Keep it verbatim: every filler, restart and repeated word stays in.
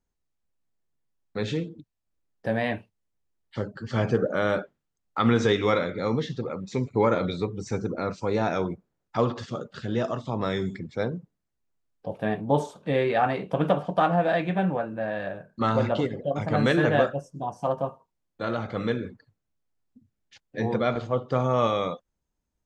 ماشي. تمام. ف- فهتبقى عامله زي الورقه كده، او مش هتبقى بسمك ورقه بالظبط، بس هتبقى رفيعه قوي. حاول تف... تخليها ارفع ما يمكن، فاهم؟ طب تمام، بص إيه يعني، طب انت بتحط عليها بقى جبن ولا ما ولا هحكي بتحطها مثلا هكمل لك ساده بقى. بس مع السلطه؟ لا لا، هكمل لك. انت قول. بقى بتحطها